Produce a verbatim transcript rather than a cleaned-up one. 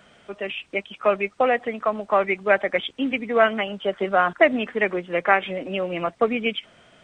też jakichkolwiek poleceń komukolwiek, była to jakaś indywidualna inicjatywa, pewnie któregoś z lekarzy, nie umiem odpowiedzieć.